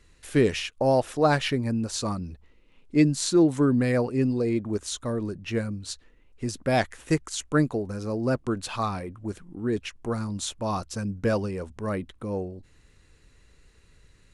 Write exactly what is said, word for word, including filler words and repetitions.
fish all flashing in the sun, in silver mail inlaid with scarlet gems, his back thick sprinkled as a leopard's hide with rich brown spots and belly of bright gold.